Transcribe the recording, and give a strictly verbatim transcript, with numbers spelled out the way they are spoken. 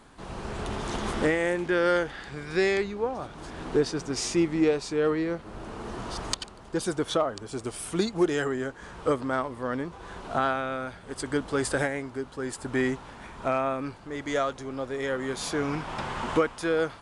And uh, there you are. This is the C V S area. This is the, sorry, this is the Fleetwood area of Mount Vernon. Uh, it's a good place to hang, good place to be. Um, maybe I'll do another area soon. But uh,